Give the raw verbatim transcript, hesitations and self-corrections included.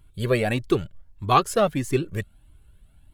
இவை அனைத்தும் பாக்ஸ் ஆஃபிஸில் வெற்றி